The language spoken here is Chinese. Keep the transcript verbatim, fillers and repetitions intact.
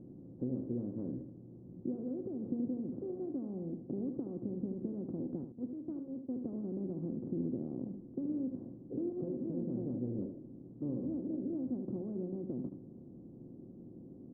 很有吃看看的。有有一点甜甜，是那种古早甜甜圈的口感，不是像 Mister Dough 的那种很 Q 的哦，就是就是面面粉，嗯，面面面粉口味的那种。